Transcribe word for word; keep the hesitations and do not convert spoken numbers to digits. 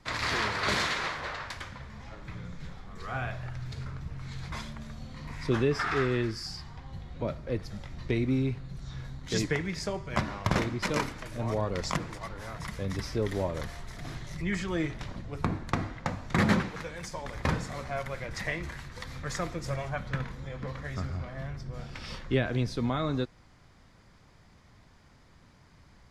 All right. So this is what? It's baby. Just baby, baby soap and uh, baby soap and, and water. water. Distilled water, yeah. And distilled water. And usually with with an install like this, I would have like a tank or something, so I don't have to you know, go crazy uh-huh. with my hands. But yeah, I mean, so Mylan does.